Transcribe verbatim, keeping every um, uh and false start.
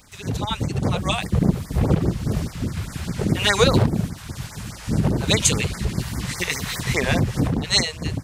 Give it the time to get the putt right. And they will. Eventually. You know? And then